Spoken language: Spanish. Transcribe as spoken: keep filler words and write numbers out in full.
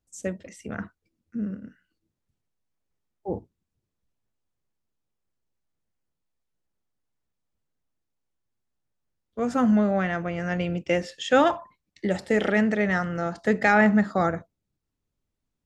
Soy pésima. Mm. Uh, Vos sos muy buena poniendo límites. Yo lo estoy reentrenando, estoy cada vez mejor.